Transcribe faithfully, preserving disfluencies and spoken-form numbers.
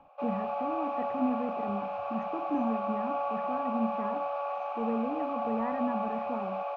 І Гатило таки не витримав. Наступного ж дня послав гінця, повели його болярина Борислава.